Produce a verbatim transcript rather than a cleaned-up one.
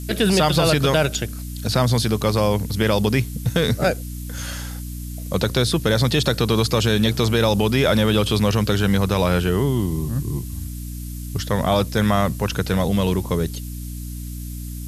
Sám som, si do... Sám som si dokázal, zbieral body. Aj. O, tak to je super. Ja som tiež takto dostal, že niekto zbieral body a nevedel čo s nožom, takže mi ho dala. Ja, že uh, uh. Už tam, ale ten má, počkaj, ten má umelú rukoveď.